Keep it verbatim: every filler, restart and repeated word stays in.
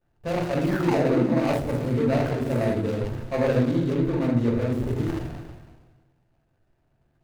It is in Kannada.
ಪರಿಸ್ಥಿತಿಯಾಗಿ ಆಸ್ಪತ್ರೆಗೆ ದಾಖಲಿಸಲಾಗಿದೆ. ಅವರಲ್ಲಿ ಎಂಟು ಮಂದಿಯ ಪರಿಸ್ಥಿತಿ